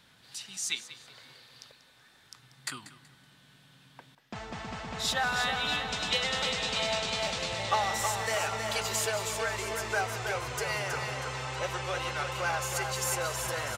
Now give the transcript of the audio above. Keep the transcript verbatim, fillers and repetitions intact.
ที่สิบกูใช่ All snap, get yourselves ready, it's about to go down. Everybody in our class, sit yourselves down.